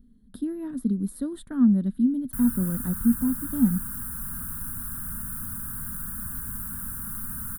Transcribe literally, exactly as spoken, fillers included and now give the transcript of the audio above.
Curiosity was so strong that a few minutes afterward I peeped back again.